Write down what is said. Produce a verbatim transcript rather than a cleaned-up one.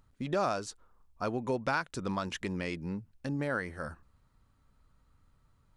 If he does, I will go back to the Munchkin Maiden and marry her.